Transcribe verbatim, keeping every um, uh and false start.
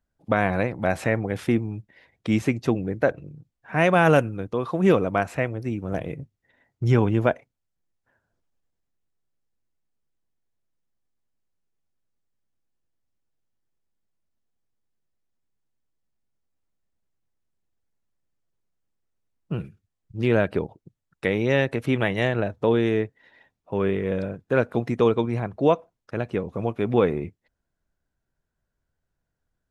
Bà đấy, bà xem một cái phim Ký sinh trùng đến tận hai ba lần rồi, tôi không hiểu là bà xem cái gì mà lại nhiều như vậy. Ừ. Như là kiểu cái cái phim này nhá, là tôi hồi ờ, tức là công ty tôi là công ty Hàn Quốc, thế là kiểu có một cái buổi